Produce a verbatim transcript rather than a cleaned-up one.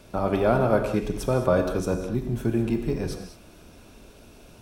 Ariane-Rakete zwei weitere Satelliten für den G P S.